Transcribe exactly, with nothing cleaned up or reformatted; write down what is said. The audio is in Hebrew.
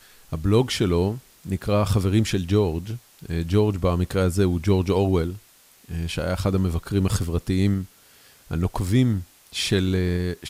הבלוג שלו נקרא חברים של ג'ורג'. ג'ורג' במקרה הזה הוא ג'ורג' אורוול, שהיה אחד המבקרים החברתיים הנוקבים של,